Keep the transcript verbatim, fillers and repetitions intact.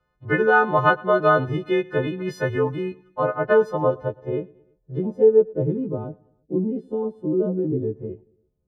बिरला महात्मा गांधी के करीबी सहयोगी और अटल समर्थक थे, जिनसे वे पहली बार उन्नीस सौ सोलह में मिले थे।